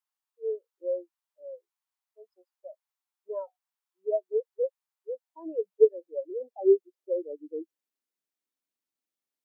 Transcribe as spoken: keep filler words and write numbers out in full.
here is a pencil sketch. Now, yeah, there's, there's, there's plenty of jitter here. And even if I use the straight edge, there's